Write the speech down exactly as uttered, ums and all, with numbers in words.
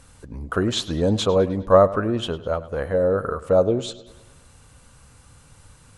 Increase the insulating properties of the hair or feathers.